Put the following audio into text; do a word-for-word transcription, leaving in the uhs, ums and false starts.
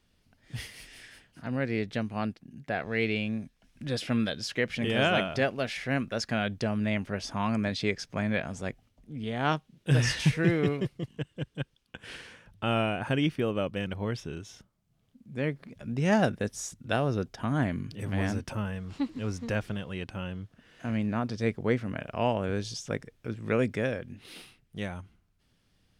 I'm ready to jump on that rating just from that description. Because, yeah. like, Detlef Shrimp, that's kind of a dumb name for a song. And then she explained it. I was like, yeah, that's true. uh, how do you feel about Band of Horses? They're, yeah, that's that was a time. It man. was a time. It was definitely a time. I mean, not to take away from it at all. It was just like, it was really good. Yeah.